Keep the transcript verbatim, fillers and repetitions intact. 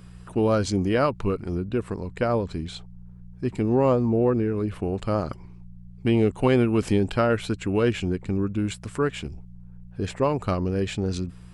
equalizing the output in the different localities, it can run more nearly full time. Being acquainted with the entire situation, it can reduce the friction. A strong combination has a